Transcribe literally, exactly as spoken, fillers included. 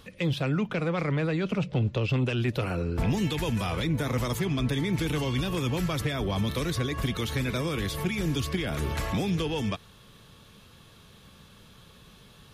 en Sanlúcar de Barrameda y otros puntos del litoral. Mundo Bomba, venta, reparación, mantenimiento y rebobinado de bombas de agua, motores eléctricos, generadores, frío industrial. Mundo Bomba.